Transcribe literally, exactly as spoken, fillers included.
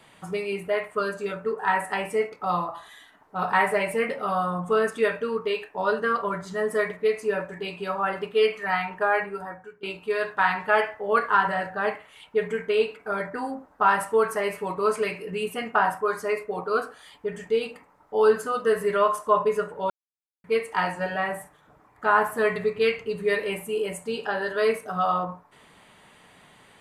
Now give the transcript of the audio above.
is that first you have to, as I said, uh, uh, as I said, uh, first you have to take all the original certificates. You have to take your hall ticket, rank card. You have to take your PAN card or Aadhaar card. You have to take uh, two passport size photos, like recent passport size photos. You have to take also the Xerox copies of all certificates, as well as caste certificate if you are S C S T. Otherwise, uh,